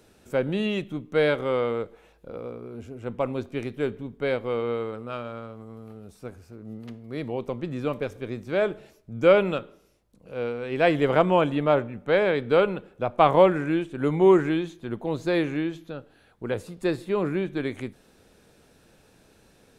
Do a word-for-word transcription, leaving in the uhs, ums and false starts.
Famille, tout père, euh, euh, j'aime pas le mot spirituel, tout père, euh, euh, ça, oui, bon, tant pis, disons un père spirituel, donne, euh, et là il est vraiment à l'image du père, il donne la parole juste, le mot juste, le conseil juste, ou la citation juste de l'Écriture.